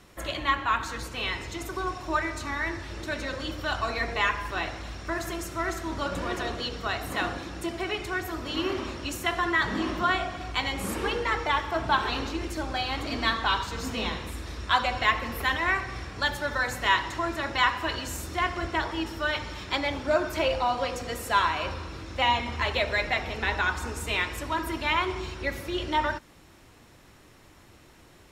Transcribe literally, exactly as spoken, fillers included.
Let's get in that boxer stance. Just a little quarter turn towards your lead foot or your back foot. First things first, we'll go towards our lead foot. So to pivot towards the lead, you step on that lead foot and then swing that back foot behind you to land in that boxer stance. I'll get back in center. Let's reverse that. Towards our back foot, you step with that lead foot and then rotate all the way to the side. Then I get right back in my boxing stance. So once again, your feet never